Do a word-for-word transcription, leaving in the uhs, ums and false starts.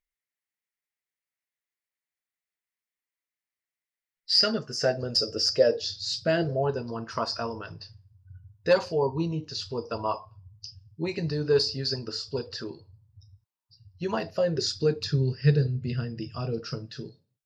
Some of the segments of the sketch span more than one truss element. Therefore, we need to split them up. We can do this using the Split tool. You might find the Split tool hidden behind the Auto Trim tool.